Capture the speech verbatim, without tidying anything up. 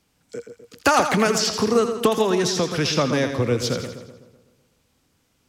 Tak, naskurotował jest określany jako rezerwa.